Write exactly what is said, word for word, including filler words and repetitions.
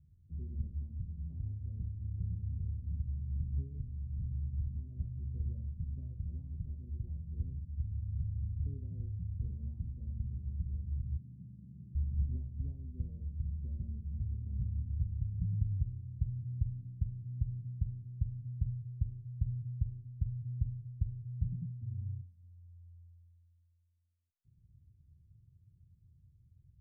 being in the camp for five days continuously. Food, kind of like we said, were twelve, around twelve hundred Lancashire in. Two rolls to around four hundred Lancashire in. Not one roll has shown any signs of damage.